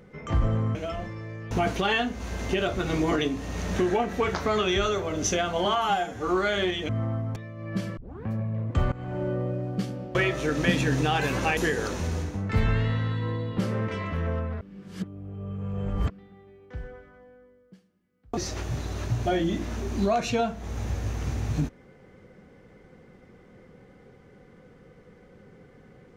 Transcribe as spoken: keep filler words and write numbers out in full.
You know, my plan, get up in the morning, put one foot in front of the other one and say, I'm alive, hooray. Waves are measured not in height fear. By Russia.